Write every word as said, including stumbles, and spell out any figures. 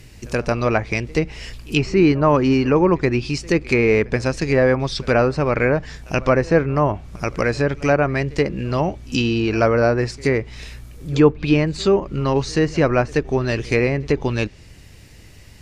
tratando a la gente. Y sí, no, y luego lo que dijiste que pensaste que ya habíamos superado esa barrera, al parecer no, al parecer claramente no, y la verdad es que yo pienso, no sé si hablaste con el gerente, con el